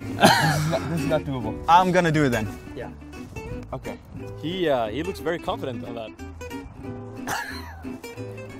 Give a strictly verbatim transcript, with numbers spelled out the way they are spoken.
this, is not, this is not doable. I'm gonna do it then. Yeah. Okay. He uh, he looks very confident on that.